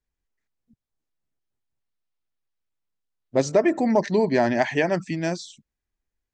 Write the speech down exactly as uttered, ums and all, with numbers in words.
بس ده بيكون مطلوب، يعني احيانا في ناس